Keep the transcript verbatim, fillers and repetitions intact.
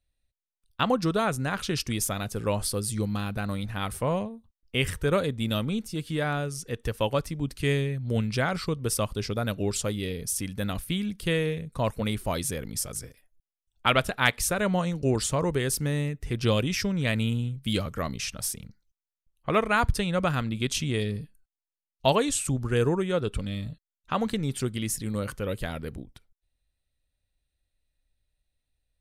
اما جدا از نقشش توی صنعت راهسازی و معدن و این حرفا، اختراع دینامیت یکی از اتفاقاتی بود که منجر شد به ساخته شدن قرص‌های سیلدنافیل که کارخونه فایزر میسازه. البته اکثر ما این قرص‌ها رو به اسم تجاریشون یعنی ویاگرا میشناسیم. حالا ربط اینا به همدیگه چیه؟ آقای سوبررو رو یادتونه؟ همون که نیتروگلیسرین رو اختراع کرده بود.